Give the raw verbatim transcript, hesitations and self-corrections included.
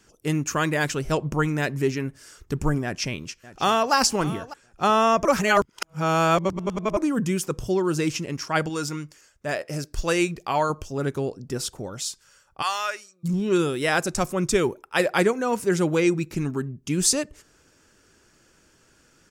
in trying to actually help bring that vision, to bring that change. Uh, last one here. Uh, uh, we reduce the polarization and tribalism that has plagued our political discourse. Uh, yeah, it's a tough one too. I, I don't know if there's a way we can reduce it.